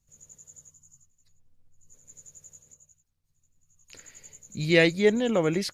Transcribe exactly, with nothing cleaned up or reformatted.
Y allí en el obelisco